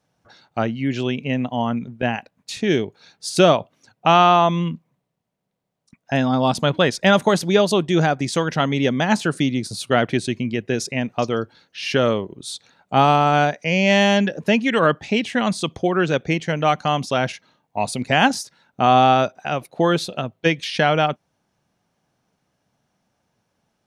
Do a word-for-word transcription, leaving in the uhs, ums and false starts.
uh, usually in on that too. So, um, and I lost my place. And of course, we also do have the Sorgatron Media Master Feed you can subscribe to, so you can get this and other shows. Uh, and thank you to our Patreon supporters at patreon.com slash awesomecast. Uh, of course, a big shout out